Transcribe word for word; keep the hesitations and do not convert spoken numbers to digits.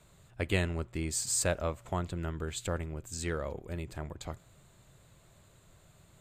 Again, with these set of quantum numbers starting with zero anytime we're talking